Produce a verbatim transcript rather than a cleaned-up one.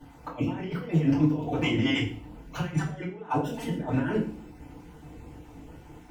ก่อนหน้านี้ก็ยังเห็นทำตัวปกติดีใครทำไมรู้ล่ะว่าฉันคิดแบบนั้น